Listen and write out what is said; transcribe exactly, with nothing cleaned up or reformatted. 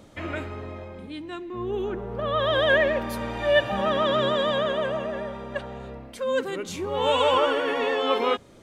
In the moonlight we run to the joy of a